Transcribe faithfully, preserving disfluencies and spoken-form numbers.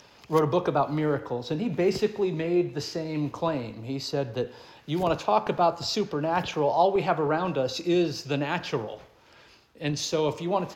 wrote a book about miracles, and he basically made the same claim. He said that you want to talk about the supernatural, all we have around us is the natural. And so if you want to